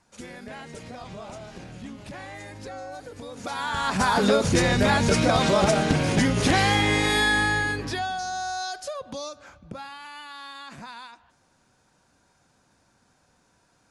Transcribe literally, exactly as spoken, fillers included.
Looking at the cover, you can't judge a book by